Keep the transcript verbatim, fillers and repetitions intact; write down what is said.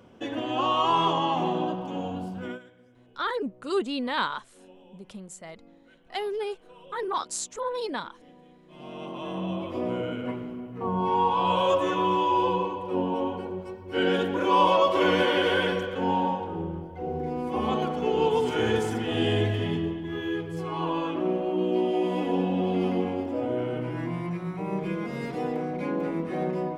I'm good enough, the king said. Only I'm not strong enough.